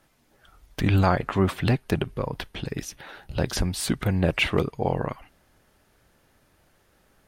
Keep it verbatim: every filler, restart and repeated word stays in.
The light reflected about the place like some supernatural aura.